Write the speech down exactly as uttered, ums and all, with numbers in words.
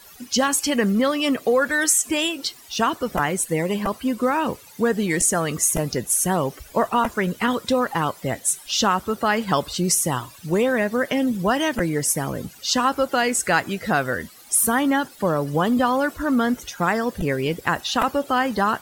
Just hit a million orders stage? Shopify's there to help you grow. Whether you're selling scented soap or offering outdoor outfits, Shopify helps you sell. Wherever and whatever you're selling, Shopify's got you covered. Sign up for a one dollar per month trial period at shopify dot